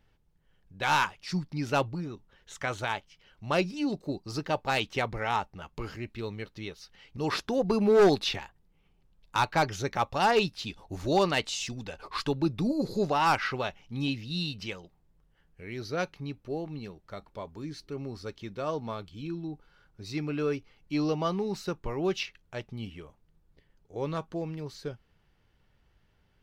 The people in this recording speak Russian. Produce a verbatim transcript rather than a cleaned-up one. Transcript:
Да, чуть не забыл сказать. Могилку закопайте обратно, прохрипел мертвец. Но чтобы молча. А как закопаете, вон отсюда, чтобы духу вашего не видел. Резак не помнил, как по-быстрому закидал могилу землей и ломанулся прочь от нее. Он опомнился